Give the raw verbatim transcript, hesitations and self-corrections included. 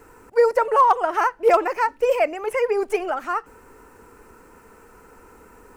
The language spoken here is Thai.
วิวจำลองเหรอคะเดี๋ยวนะคะที่เห็นนี่ไม่ใช่วิวจริงเหรอคะ